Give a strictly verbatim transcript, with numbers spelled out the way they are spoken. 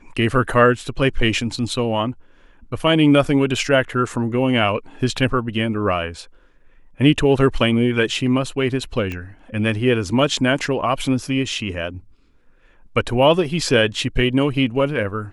gave her cards to play patience and so on, but finding nothing would distract her from going out, his temper began to rise, and he told her plainly that she must wait his pleasure, and that he had as much natural obstinacy as she had. But to all that he said she paid no heed whatever,